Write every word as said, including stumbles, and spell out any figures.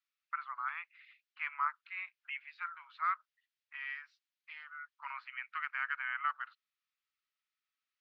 personaje que más que difícil de usar es el conocimiento que tenga que tener la persona.